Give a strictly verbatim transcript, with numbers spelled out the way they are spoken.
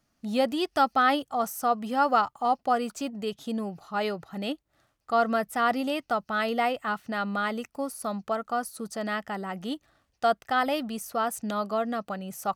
यदि तपाईँ असभ्य वा अपरिचित देखिनुभयो भने, कर्मचारीले तपाईँलाई आफ्ना मालिकको सम्पर्क सूचनाका लागि तत्कालै विश्वास नगर्न पनि सक्छन्।